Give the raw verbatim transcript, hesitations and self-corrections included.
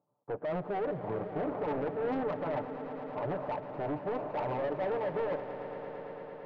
पोटांचेर भरपूर सवलती म्हाका हांव सातशीं रुपया कानवडच्यान म्हजो